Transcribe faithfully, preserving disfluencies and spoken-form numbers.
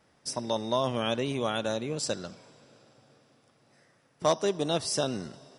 صلى الله عليه وعلى آله وسلم. فطب نفسا